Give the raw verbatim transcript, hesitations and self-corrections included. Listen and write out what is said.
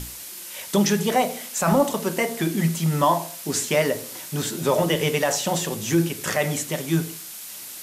Donc je dirais, ça montre peut-être que ultimement, au ciel, nous aurons des révélations sur Dieu qui est très mystérieux.